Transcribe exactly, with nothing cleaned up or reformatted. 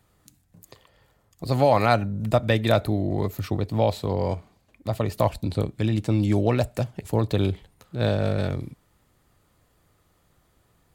Og så var den der, begge de to for så vidt var så, i hvert fall i starten, så veldig litt sånn jålete i forhold til eh,